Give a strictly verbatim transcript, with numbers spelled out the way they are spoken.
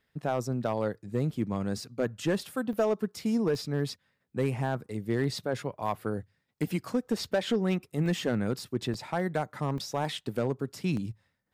one thousand dollars thank you bonus, but just for Developer Tea listeners, they have a very special offer. If you click the special link in the show notes, which is hired dot com slash developer tea,